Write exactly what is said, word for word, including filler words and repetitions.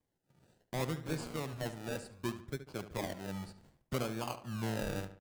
Although this film has less big picture problems, but a lot more